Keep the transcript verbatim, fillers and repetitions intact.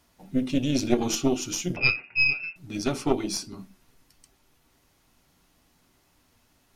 Utilise les ressources suggestives des aphorismes.